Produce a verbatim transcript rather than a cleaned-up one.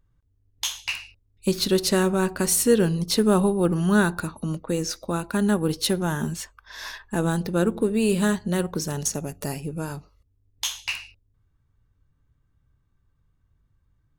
Ekiro kya bakasiro nikibaho buri mwaka omu kwezi kwa kana buri kibanza. Abantu barikubiiha narikuzaanisa bataahi baabo.